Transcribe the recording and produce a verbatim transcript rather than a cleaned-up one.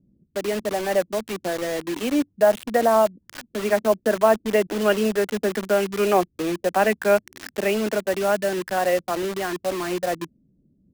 experiențele mele proprii pe ale lui Iris, dar și de la, să zic așa, observațiile urmărind ce se întâmplă în jurul nostru. Mi se pare că trăim într-o perioadă în care familia în forma ei tradițională